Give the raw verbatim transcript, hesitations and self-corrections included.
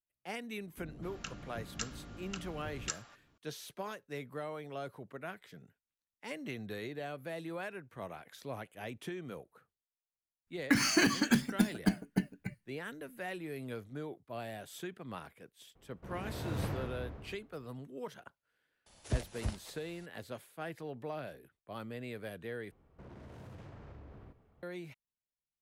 and infant milk replacements into Asia despite their growing local production, and indeed our value-added products like A two milk. Yes, in Australia, the undervaluing of milk by our supermarkets to prices that are cheaper than water has been seen as a fatal blow by many of our dairy